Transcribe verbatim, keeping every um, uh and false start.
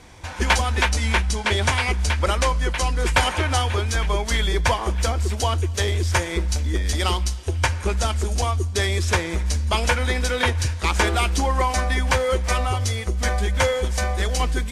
You are the beat to me heart, but I love you from the start, and I will never really part. That's what they say, yeah, you know, cause that's what they say. Bang diddly diddly, I said I tour around the world and I meet pretty girls. They want to